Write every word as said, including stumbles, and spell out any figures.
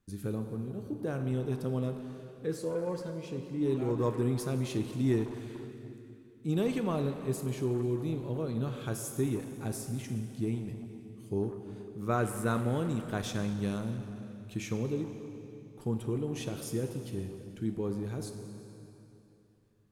زی فلان کنی اینا خوب در میاد. احتمالاً استار وارز همین شکلیه، لورد آف د رینگز همین شکلیه. اینایی که ما الان اسمش رو آوردیم آقا اینا هسته اصلیشون گیمه خب، و زمانی قشنگن که شما دارید کنترل اون شخصیتی که توی بازی هست